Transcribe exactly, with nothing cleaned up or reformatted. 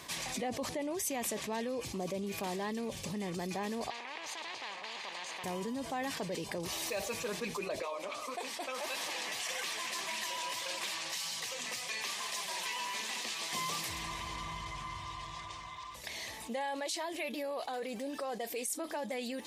د پښتنو سیاستوالو، مدني فعالانو، هنرمندانو او سره راوړنو په اړه خبرې کوو. سیاست سره بالکل لګاو نه. د مشال ریډیو اوریدونکو د فیسبوک او د یوټیوب